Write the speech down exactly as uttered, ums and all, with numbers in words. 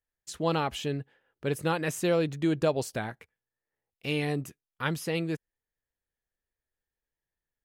It's one option, but it's not necessarily to do a double stack. And I'm saying this